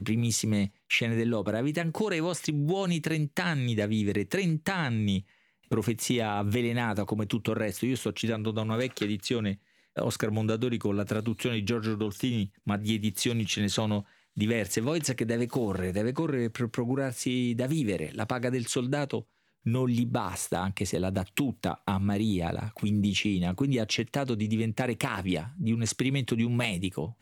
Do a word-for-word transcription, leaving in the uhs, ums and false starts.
primissime scene dell'opera. Avete ancora i vostri buoni trent'anni da vivere, trent'anni, profezia avvelenata come tutto il resto. Io sto citando da una vecchia edizione Oscar Mondadori con la traduzione di Giorgio Dolfini, ma di edizioni ce ne sono diverse. Wojciech deve correre, deve correre per procurarsi da vivere. La paga del soldato non gli basta, anche se la dà tutta a Maria, la quindicina, quindi ha accettato di diventare cavia di un esperimento di un medico.